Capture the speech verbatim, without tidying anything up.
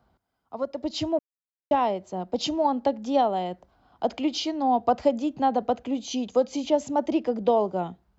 А вот и почему получается? Почему он так делает? Отключено. Подходить надо подключить. Вот сейчас смотри, как долго.